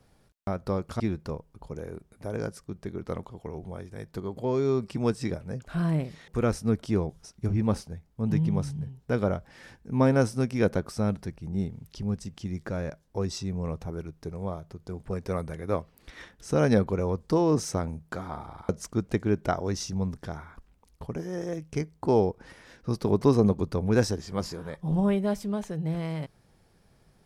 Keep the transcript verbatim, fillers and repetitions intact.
あとは切るとこれ誰が作ってくれたのかこれお前じゃないとかこういう気持ちがね、はい、プラスの気を呼びますね呼んできますね。だからマイナスの気がたくさんあるときに気持ち切り替えおいしいものを食べるっていうのはとってもポイントなんだけど、さらにはこれお父さんか作ってくれたおいしいものか、これ結構そうするとお父さんのことを思い出したりしますよね。思い出しますね。